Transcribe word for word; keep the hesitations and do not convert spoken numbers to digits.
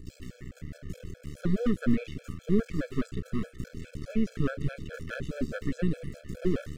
For more information, or to request a comment, please contact your Bachelor representative.